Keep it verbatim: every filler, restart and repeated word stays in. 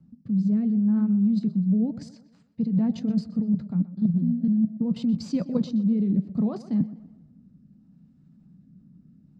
взяли на Music Box передачу «Раскрутка». Mm-hmm. В общем, все очень верили в кроссы.